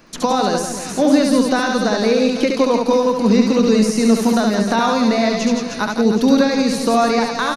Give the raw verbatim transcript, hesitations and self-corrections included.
escolas, um resultado da lei que colocou no currículo do ensino fundamental e médio a cultura e história